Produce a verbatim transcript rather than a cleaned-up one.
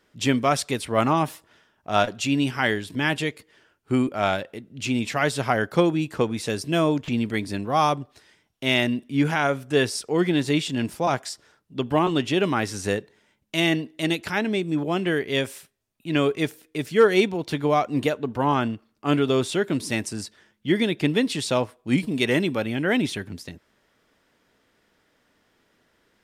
Jim Buss gets run off. Uh, Jeannie hires Magic, who uh, Jeannie tries to hire Kobe. Kobe says no. Jeannie brings in Rob. And you have this organization in flux. LeBron legitimizes it. And and it kind of made me wonder if, you know, if if you're able to go out and get LeBron under those circumstances, you're going to convince yourself, well, you can get anybody under any circumstance.